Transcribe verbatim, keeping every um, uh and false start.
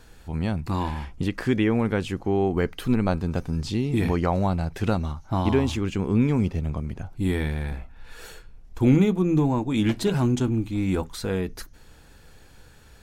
보면 어. 이제 그 내용을 가지고 웹툰을 만든다든지 예. 뭐 영화나 드라마 어. 이런 식으로 좀 응용이 되는 겁니다. 예. 독립운동하고 일제강점기 역사의 특